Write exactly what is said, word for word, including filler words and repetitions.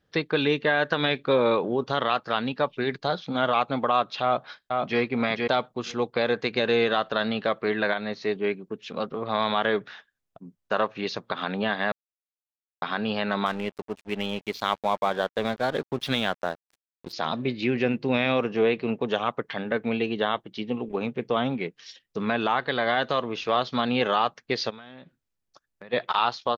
तो एक लेके आया था मैं, एक वो था रात रानी का पेड़ था, सुना है रात में बड़ा अच्छा जो है कि महकता। आप कुछ लोग कह रहे थे कि अरे रात रानी का पेड़ लगाने से जो है कि कुछ मतलब, हम हमारे तरफ ये सब कहानियां हैं, कहानी है, न मानिए तो कुछ भी नहीं है कि सांप वाप आ जाते हैं। मैं कह रहे कुछ नहीं आता है, सांप भी जीव जंतु हैं, और जो है कि उनको जहाँ पे ठंडक मिलेगी, जहाँ पे चीजें, लोग वहीं पे तो आएंगे। तो मैं ला के लगाया था, और विश्वास मानिए रात के समय मेरे आसपास